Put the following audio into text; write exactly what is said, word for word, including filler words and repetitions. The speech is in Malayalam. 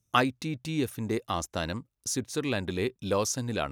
ഐ ടി ടി എഫിന്റെ ആസ്ഥാനം സ്വിറ്റ്സർലൻഡിലെ ലോസന്നിലാണ്.